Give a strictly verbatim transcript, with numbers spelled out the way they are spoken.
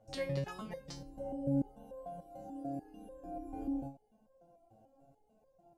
during development.